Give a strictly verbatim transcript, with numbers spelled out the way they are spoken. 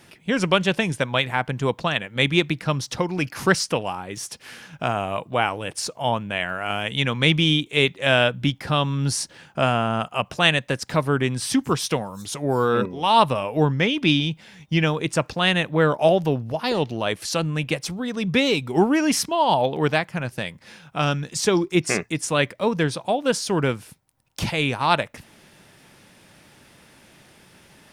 here's a bunch of things that might happen to a planet. Maybe it becomes totally crystallized uh, while it's on there. Uh, you know, maybe it uh, becomes uh, a planet that's covered in superstorms or mm. lava, or maybe, you know, it's a planet where all the wildlife suddenly gets really big or really small or that kind of thing. Um, so it's hmm. it's like, oh, there's all this sort of chaotic